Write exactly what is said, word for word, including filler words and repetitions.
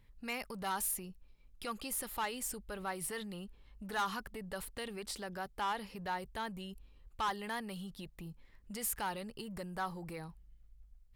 ਮੈਂ ਉਦਾਸ ਸੀ ਕਿਉਂਕਿ ਸਫ਼ਾਈ ਸੁਪਰਵਾਈਜ਼ਰ ਨੇ ਗ੍ਰਾਹਕ ਦੇ ਦਫ਼ਤਰ ਵਿੱਚ ਲਗਾਤਾਰ ਹਦਾਇਤਾਂ ਦੀ ਪਾਲਣਾ ਨਹੀਂ ਕੀਤੀ ਜਿਸ ਕਾਰਨ ਇਹ ਗੰਦਾ ਹੋ ਗਿਆ।